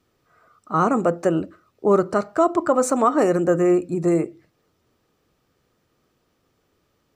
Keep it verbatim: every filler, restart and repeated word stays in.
ஆரம்பத்தில் ஒரு தற்காப்பு கவசமாக இருந்தது இது.